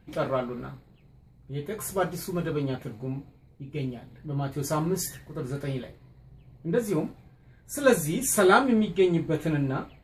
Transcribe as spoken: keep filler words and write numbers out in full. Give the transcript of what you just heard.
ይጠራሉና የጥቅስ በአዲሱ መደበኛ ትርጉም ይገኛል በማቴዎስ አምስት ቁጥር ዘጠኝ ላይ እንደዚሁም ስለዚህ ሰላም የሚገኝበትንና